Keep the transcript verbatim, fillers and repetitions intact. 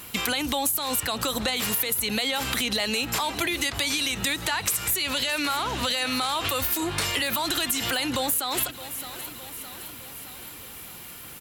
Puis plein de bon sens quand Corbeil vous fait ses meilleurs prix de l'année. En plus de payer les deux taxes, c'est vraiment, vraiment pas fou. Le vendredi plein de bon sens,